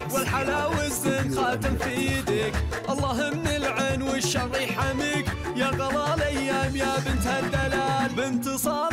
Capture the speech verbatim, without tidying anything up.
والحلاوة الزين خاتم في يدك، الله من العين والشر يحميك، يا غلا الايام يا بنت الدلال بنت صالح.